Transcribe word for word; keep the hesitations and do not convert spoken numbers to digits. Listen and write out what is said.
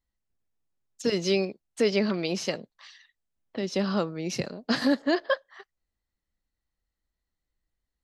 这已经这已经很明显了，这已经很明显了。